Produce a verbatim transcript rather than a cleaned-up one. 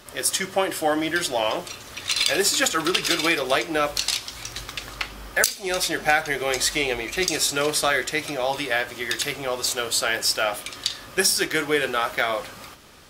It's two point four meters long, and this is just a really good way to lighten up everything else in your pack when you're going skiing. I mean, you're taking a snow slide, you're taking all the Advogig, you're taking all the snow science stuff. This is a good way to knock out